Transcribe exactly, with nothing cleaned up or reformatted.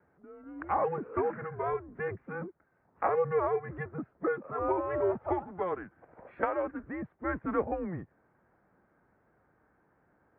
I was talking about Dixon. I don't know how we get to Spencer, but we gonna talk about it. Shout out to D Spencer, the homie.